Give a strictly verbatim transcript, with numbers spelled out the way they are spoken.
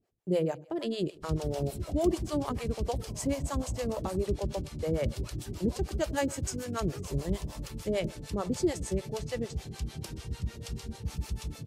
で、やっぱり、あの、効率を上げること、生産性を上げることって、めちゃくちゃ大切なんですよね。で、まあ、ビジネス成功してる